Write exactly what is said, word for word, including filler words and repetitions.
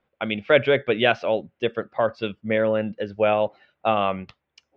I mean, Frederick, but yes, all different parts of Maryland as well. Um,